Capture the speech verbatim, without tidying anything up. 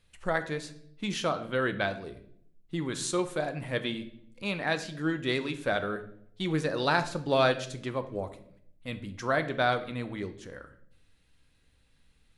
To practice, he shot very badly. He was so fat and heavy, and as he grew daily fatter, he was at last obliged to give up walking and be dragged about in a wheelchair.